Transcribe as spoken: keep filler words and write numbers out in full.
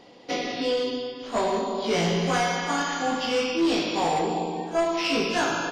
一、从玄关发出之念头，都是正。